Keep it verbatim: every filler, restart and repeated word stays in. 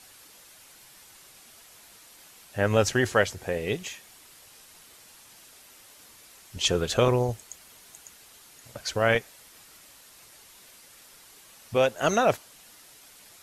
And let's refresh the page and show the total. Looks right. But I'm not a